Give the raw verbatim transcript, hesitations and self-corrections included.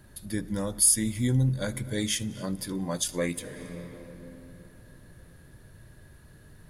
did not see human occupation until much later.